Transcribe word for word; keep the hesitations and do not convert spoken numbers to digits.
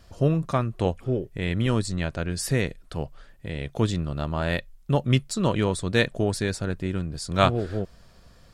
本館と、えー、名字にあたる姓と、えー、個人の名前のみっつの要素で構成されているんですが、ほうほう、